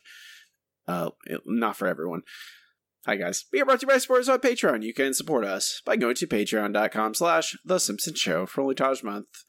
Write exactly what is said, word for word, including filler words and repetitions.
Uh, it, not for everyone. Hi guys, we are brought to you by supporters on Patreon. You can support us by going to patreon.com slash The Simpsons Show for only dollars a month.